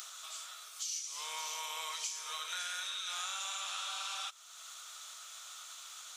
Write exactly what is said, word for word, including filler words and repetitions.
شکر لله